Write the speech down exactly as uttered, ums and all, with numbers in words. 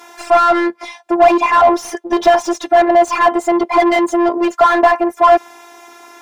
from the White House. The Justice Department has had this independence, and we've gone back and forth